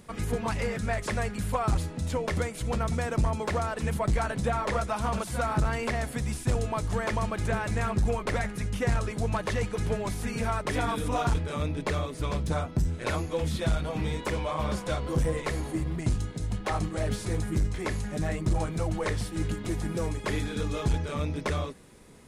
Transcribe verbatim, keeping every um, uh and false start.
For my Air Max ninety-fives, told Banks when I met him I'ma ride, and if I gotta die, I'd rather homicide. I ain't had fifty cent when my grandmama died. Now I'm going back to Cali with my Jacob on. See how time fly. The underdogs on top, and I'm gon' shine, homie, until my heart stop. Go ahead, envy me. I'm Raps M V P, and I ain't going nowhere, so you can get to know me. Needed to love with the underdogs.